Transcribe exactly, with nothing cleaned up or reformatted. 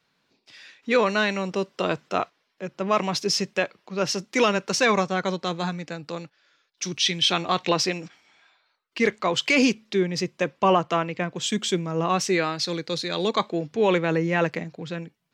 Joo, näin on totta, että, että varmasti sitten, kun tässä tilannetta seurataan ja katsotaan vähän, miten tuon Tjutshinshan atlasin kirkkaus kehittyy, niin sitten palataan ikään kuin syksymällä asiaan. Se oli tosiaan lokakuun puolivälin jälkeen, kun sen